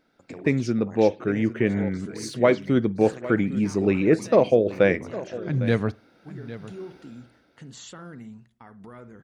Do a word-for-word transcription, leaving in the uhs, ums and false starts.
things in the book, or you can swipe through the book pretty easily. It's a whole thing. I never, I never. Guilty concerning our brother.